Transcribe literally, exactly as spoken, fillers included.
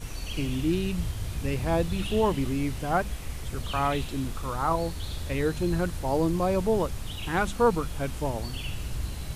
Indeed, they had before believed that, surprised in the corral, Ayrton had fallen by a bullet, as Herbert had fallen.